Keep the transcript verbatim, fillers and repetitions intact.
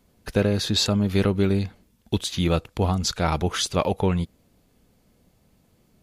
které si sami vyrobili, uctívat pohanská božstva okolní.